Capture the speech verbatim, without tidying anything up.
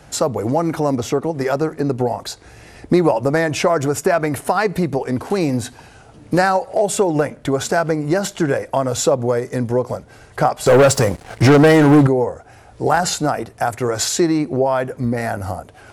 subway, one in Columbus Circle, the other in the Bronx. Meanwhile, the man charged with stabbing five people in Queens now also linked to a stabbing yesterday on a subway in Brooklyn. Cops arresting Jermaine Ruggiero last night after a citywide manhunt.